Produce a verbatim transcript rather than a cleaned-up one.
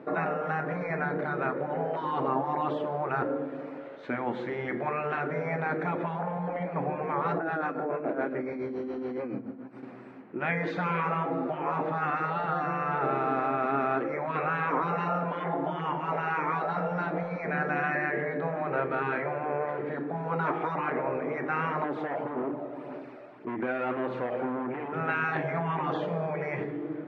الذين كذبوا الله ورسوله سيصيب الذين كفروا منهم عذاب أليم ليس على الضعفاء ولا على المرضى ولا على الذين لا يجدون ما ينفقون حرج إذا نصحوا إذا نصحوا لله ورسوله